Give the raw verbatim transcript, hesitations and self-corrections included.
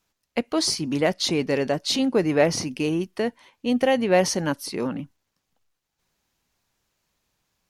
È possibile accedere da cinque diversi gate in tre diverse nazioni.